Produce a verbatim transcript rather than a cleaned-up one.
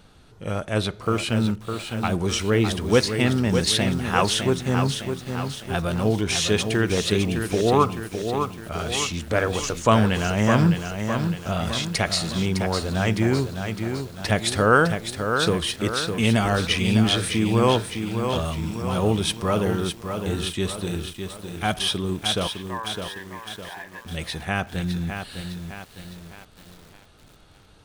Uh, as a person, uh, as a person I was raised I was with raised him in the same house with him. with him. I have an older sister that's eighty-four. Uh, she's better with the phone than I am. Uh, she texts me more than I do. Text her. So it's in our genes, if you will. Um, my oldest brother is just as absolute self. Makes it happen.